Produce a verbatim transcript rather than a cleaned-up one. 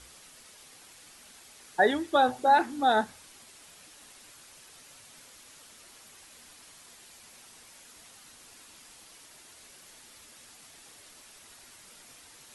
¡Hay un fantasma!